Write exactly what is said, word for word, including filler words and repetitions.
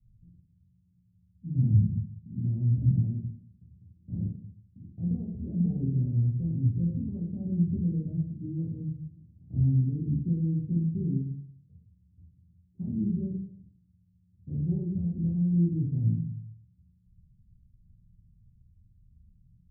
No, no, I haven't. Right. Adults, we have boys in our life, don't we? We have people that try to intimidate us to do what we're um, maybe should or shouldn't do. How do you get, when a boy shouts you down, what do you do for him?